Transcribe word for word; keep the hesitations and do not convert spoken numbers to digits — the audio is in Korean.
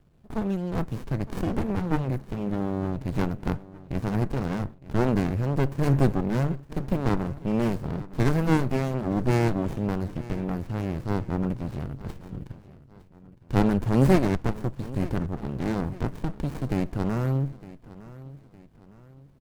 호밍과 비슷하게 칠백만 관객 정도 되지 않을까 예상을 했잖아요. 그런데 현재 트렌드 보면 캡틴마블은 국내에서 제가 생각하기엔 오백오십만 에서 육백만 사이에서 머무르지 않을까 싶습니다. 다음은 전 세계 박스오피스 데이터를 볼 건데요. 박스오피스 데이터는